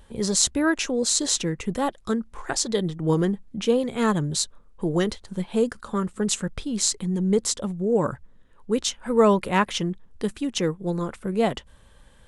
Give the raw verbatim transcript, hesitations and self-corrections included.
is a spiritual sister to that unprecedented woman, Jane Addams, who went to the Hague Conference for Peace in the midst of war, which heroic action the future will not forget.